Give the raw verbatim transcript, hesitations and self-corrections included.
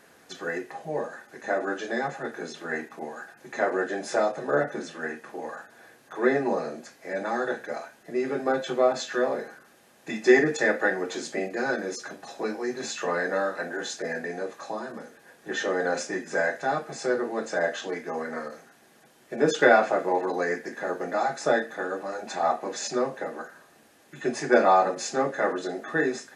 is very poor. The coverage in Africa is very poor. The coverage in South America is very poor. Greenland, Antarctica, and even much of Australia. The data tampering which is being done is completely destroying our understanding of climate. They're showing us the exact opposite of what's actually going on. In this graph, I've overlaid the carbon dioxide curve on top of snow cover. You can see that autumn snow cover has increased